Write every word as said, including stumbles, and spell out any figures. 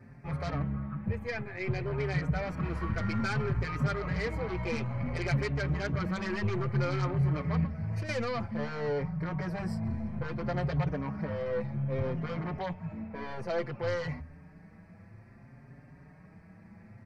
Cristian, en la nómina estabas como subcapitán, te avisaron de eso y que el gafete al final cuando sale Denny no te lo da la voz en la foto. Sí, no, eh, creo que eso es eh, totalmente aparte, ¿no? Eh, eh, todo el grupo eh, sabe que puede